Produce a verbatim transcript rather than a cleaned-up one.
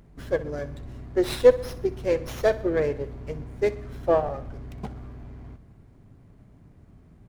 Newfoundland, the ships became separated in thick fog.